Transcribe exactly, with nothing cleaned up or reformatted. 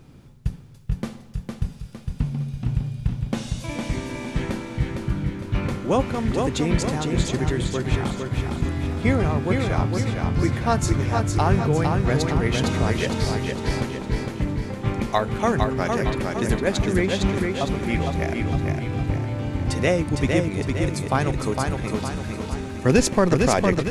Welcome to Welcome the Jamestown Distributors Workshop. Workshop. Here in our workshop, workshop we constantly have ongoing, ongoing restoration projects. projects. Our current our project, project is the restoration, restoration of a vehicle cab. Today we'll be giving it its final coats of paint. For this part of the project,